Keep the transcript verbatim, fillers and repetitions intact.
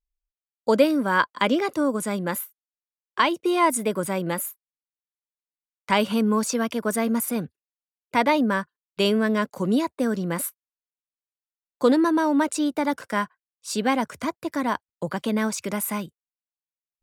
お電話ありがとうございます。アイペアーズでございます。大変申し訳ございません。ただいま電話が混み合っております。このままお待ちいただくか、しばらく経ってからおかけ直しください。